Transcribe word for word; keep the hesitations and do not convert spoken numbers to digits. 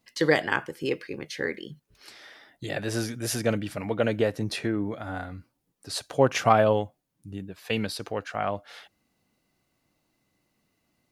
to retinopathy of prematurity. Yeah, this is this is going to be fun. We're going to get into um, the support trial, the, the famous support trial.